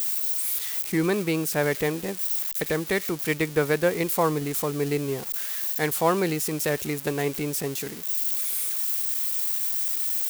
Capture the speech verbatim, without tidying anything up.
Human beings have attempted, attempted to predict the weather informally for millennia, and formally since at least the nineteenth century.